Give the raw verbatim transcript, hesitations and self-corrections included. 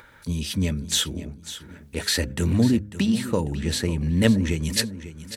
Němců, jak se do moly píchou, že se jim nemůže nic